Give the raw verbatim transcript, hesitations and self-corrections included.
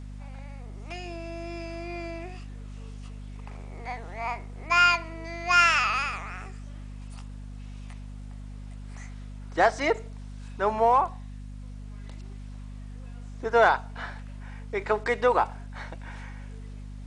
That's it? No more? Thế thôi à? Không kết thúc à?